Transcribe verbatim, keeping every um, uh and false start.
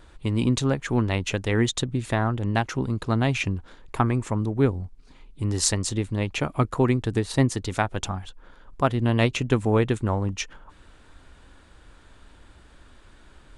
In the intellectual nature there is to be found a natural inclination coming from the will, in the sensitive nature according to the sensitive appetite, but in a nature devoid of knowledge